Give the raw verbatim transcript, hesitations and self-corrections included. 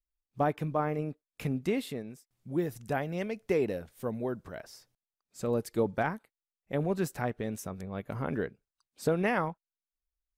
by combining conditions with dynamic data from WordPress. So let's go back and we'll just type in something like one hundred. So now